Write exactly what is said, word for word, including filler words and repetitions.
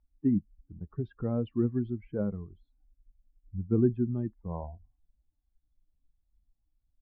deep in the crisscross rivers of shadows, in the village of nightfall.